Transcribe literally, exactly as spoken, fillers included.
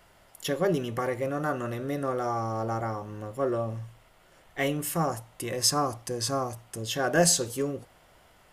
Cioè, quelli mi pare che non hanno nemmeno la, la RAM. Quello... E infatti, esatto, esatto. Cioè, adesso chiunque...